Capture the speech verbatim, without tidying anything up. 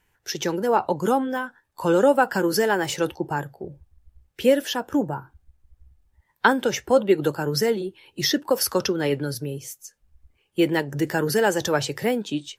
przyciągnęła ogromna, kolorowa karuzela na środku parku. Pierwsza próba. Antoś podbiegł do karuzeli i szybko wskoczył na jedno z miejsc. Jednak gdy karuzela zaczęła się kręcić,